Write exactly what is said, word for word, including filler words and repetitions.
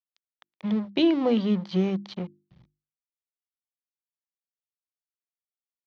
Любимые дети.